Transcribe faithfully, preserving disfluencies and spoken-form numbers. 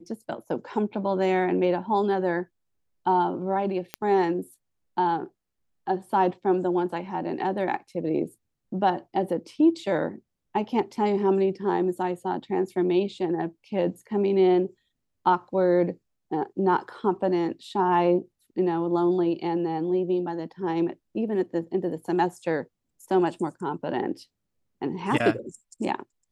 just felt so comfortable there and made a whole nother uh, variety of friends uh, aside from the ones I had in other activities. But as a teacher, I can't tell you how many times I saw a transformation of kids coming in awkward, uh, not confident, shy, you know, lonely, and then leaving by the time, even at the end of the semester, so much more confident and happy. Yeah. yeah.